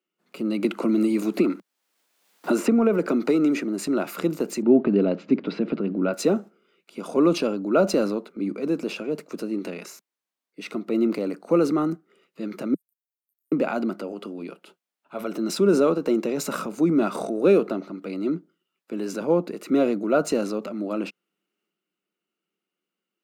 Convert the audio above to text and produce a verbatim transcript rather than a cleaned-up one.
כנגד כל מיני עיוותים. אז שימו לב לקמפיינים שמנסים להפחיד את הציבור כדי להצדיק תוספת רגולציה, כי יכול להיות שהרגולציה הזאת מיועדת לשרת קבוצת אינטרס. יש קמפיינים כאלה כל הזמן, והם תמיד בעד מטרות ראויות. אבל תנסו לזהות את האינטרס החבוי מאחורי אותם קמפיינים, ולזהות את מי הרגולציה הזאת אמורה לשרת.